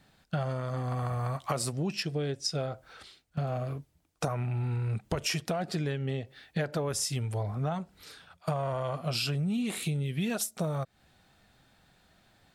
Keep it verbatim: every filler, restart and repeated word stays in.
э, озвучивается э, там, почитателями этого символа. Да? Э, жених и невеста